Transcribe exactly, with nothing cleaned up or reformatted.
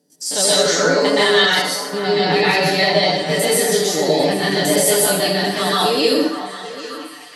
so true, and that, you know, the idea that this is a tool and that this is something that can help you